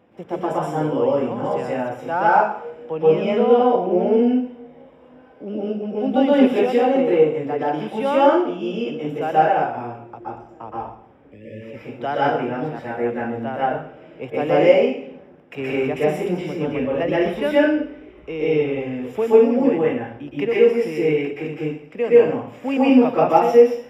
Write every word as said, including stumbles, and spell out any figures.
te está pasando hoy, ¿no? O sea, se está poniendo un, un, un punto de inflexión entre, entre la discusión y empezar a, a, a, a, a ejecutar, digamos, a reglamentar esta ley que, que hace muchísimo tiempo. La, la discusión eh, fue muy, muy buena y creo que, se, que, que creo no, fuimos capaces